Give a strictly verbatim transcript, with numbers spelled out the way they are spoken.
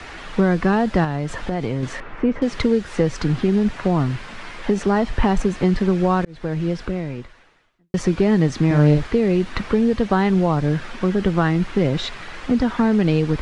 Where a god dies, that is, ceases to exist in human form, his life passes into the waters where he is buried. This again is merely a theory to bring the divine water, or the divine fish, into harmony with